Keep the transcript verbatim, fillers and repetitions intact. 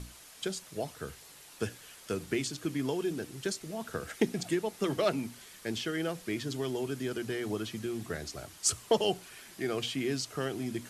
just walk her. The, the bases could be loaded, and just walk her. Give up the run. And sure enough, bases were loaded the other day. What does she do? Grand slam. So, you know, she is currently the